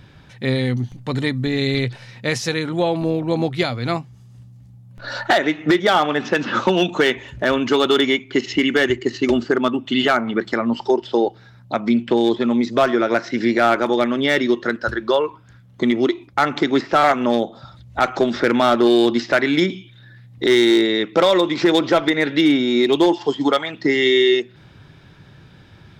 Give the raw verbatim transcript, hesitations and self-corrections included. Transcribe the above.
eh, potrebbe essere l'uomo, l'uomo chiave, no? Eh, vediamo, nel senso comunque è un giocatore che, che si ripete e che si conferma tutti gli anni, perché l'anno scorso ha vinto, se non mi sbaglio, la classifica capocannonieri con trentatré gol, quindi pure anche quest'anno ha confermato di stare lì. Eh, però lo dicevo già venerdì, Rodolfo sicuramente